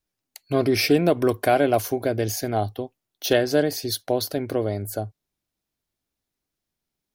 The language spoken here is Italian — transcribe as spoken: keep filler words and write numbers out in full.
Non riuscendo a bloccare la fuga del Senato, Cesare si sposta in Provenza.